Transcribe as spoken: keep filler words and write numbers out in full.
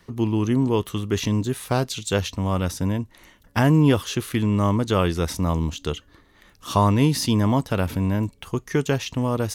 Bulurim və otuz beşinci Fəcr cəşnvarəsinin ən yaxşı filmnamə caizəsini almışdır. Xanə-i Sinema tərəfindən Tokyo cəşnvarəsi